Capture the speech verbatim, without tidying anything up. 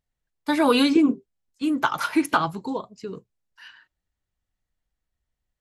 但是我又硬硬打他又打不过，就